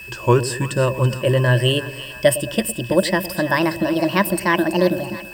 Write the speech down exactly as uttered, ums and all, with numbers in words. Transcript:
Holzhüter und Elena Reh, dass die Kids die Botschaft von Weihnachten in ihren Herzen tragen und erleben werden.